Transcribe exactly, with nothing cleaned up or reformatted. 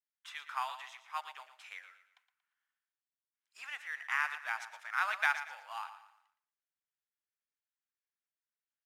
two colleges, you probably don't care. Even if you're an avid basketball fan, I like basketball a lot.